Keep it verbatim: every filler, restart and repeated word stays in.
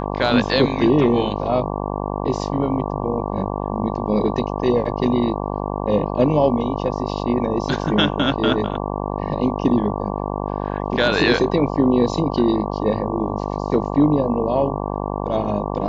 Cara, é muito bom. Esse filme é muito bom, cara. Muito bom. Eu tenho que ter aquele... É, anualmente assistir, né, esse filme, porque é incrível, cara. Cara, você, eu... você tem um filme assim, que, que é o seu filme anual pra... pra